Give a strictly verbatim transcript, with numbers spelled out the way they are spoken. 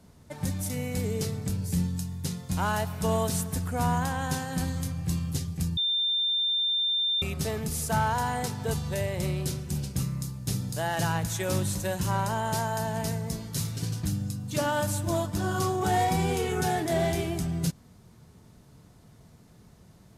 The tears I forced to cry, deep inside the pain that I chose to hide. Just walk away, Renee.